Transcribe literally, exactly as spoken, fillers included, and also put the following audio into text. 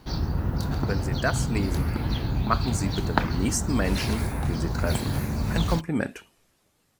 Wenn Sie das lesen, machen Sie bitte dem nächsten Menschen, den Sie treffen, ein Kompliment.